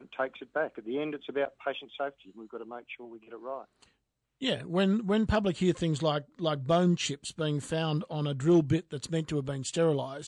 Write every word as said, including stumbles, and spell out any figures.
takes it back. At the end, it's about patient safety. We've got to make sure we get it right. Yeah, when when public hear things like, like bone chips being found on a drill bit that's meant to have been sterilised,